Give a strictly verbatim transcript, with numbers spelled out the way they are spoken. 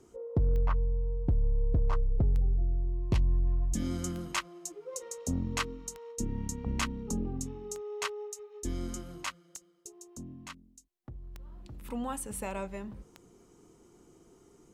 Frumoasă seară avem!